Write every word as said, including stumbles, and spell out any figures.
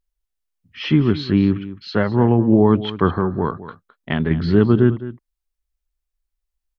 She received several awards for her work, and exhibited